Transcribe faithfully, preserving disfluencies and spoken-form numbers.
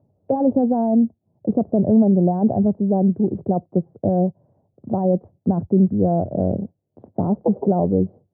ehrlicher sein. Ich habe dann irgendwann gelernt, einfach zu sagen, du, ich glaube, das äh, war jetzt nach dem Bier, äh, das war es, glaube ich.